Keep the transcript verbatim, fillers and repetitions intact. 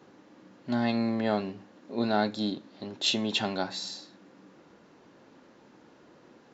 Naengmyeon Unagi and Chimichangas